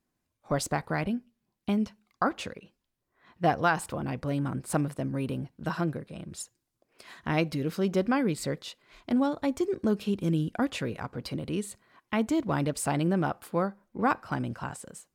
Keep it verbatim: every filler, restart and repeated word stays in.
horseback riding, and archery. That last one I blame on some of them reading The Hunger Games. I dutifully did my research, and while I didn't locate any archery opportunities, I did wind up signing them up for rock climbing classes.